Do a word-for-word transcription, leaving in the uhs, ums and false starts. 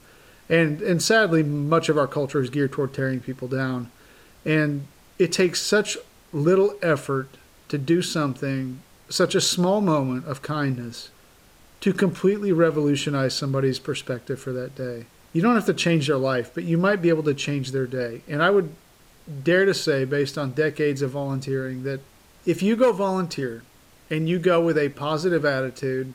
And and sadly, much of our culture is geared toward tearing people down. And it takes such little effort to do something, such a small moment of kindness, to completely revolutionize somebody's perspective for that day. You don't have to change their life, but you might be able to change their day. And I would dare to say, based on decades of volunteering, that if you go volunteer and you go with a positive attitude